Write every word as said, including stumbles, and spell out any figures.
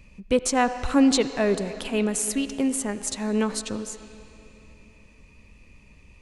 Bitter, pungent odor came as sweet incense to her nostrils.